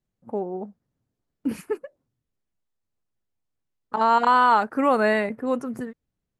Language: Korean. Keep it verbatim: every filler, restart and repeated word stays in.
고. 아, 그러네. 그건 좀 질.